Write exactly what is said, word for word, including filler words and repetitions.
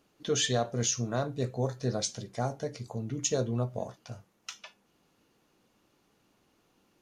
Il si apre su un'ampia corte lastricata che conduce ad una porta.